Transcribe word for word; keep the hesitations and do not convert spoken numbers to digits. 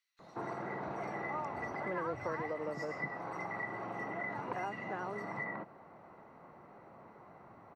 I'm going to record a little of it. Yeah, sound.